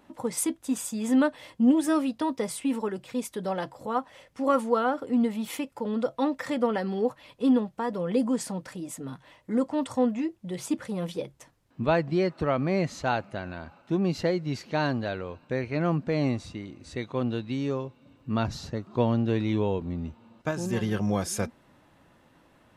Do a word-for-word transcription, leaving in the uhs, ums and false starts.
scepticisme, nous invitant à suivre le Christ dans la croix pour avoir une vie féconde, ancrée dans l'amour et non pas dans l'égocentrisme. Le compte-rendu de Cyprien Viette. Va dietro a me, Satana, tu mi sei di scandalo, perché non pensi secondo Dio, ma secondo gli uomini. Passe derrière moi, Satan.